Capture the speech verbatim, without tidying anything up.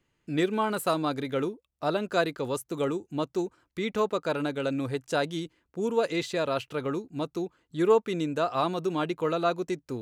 ನಿರ್ಮಾಣ ಸಾಮಗ್ರಿಗಳು, ಅಲಂಕಾರಿಕ ವಸ್ತುಗಳು ಮತ್ತು ಪೀಠೋಪಕರಣಗಳನ್ನು ಹೆಚ್ಚಾಗಿ ಪೂರ್ವ ಏಷ್ಯಾ ರಾಷ್ಟ್ರಗಳು ಮತ್ತು ಯುರೋಪಿನಿಂದ ಆಮದು ಮಾಡಿಕೊಳ್ಳಲಾಗುತ್ತಿತ್ತು.